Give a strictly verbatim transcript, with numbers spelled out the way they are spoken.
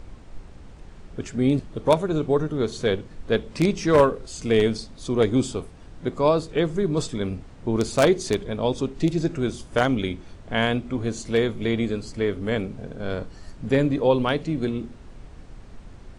Which means the Prophet is reported to have said that teach your slaves Surah Yusuf, because every Muslim who recites it and also teaches it to his family and to his slave ladies and slave men, uh, then the Almighty will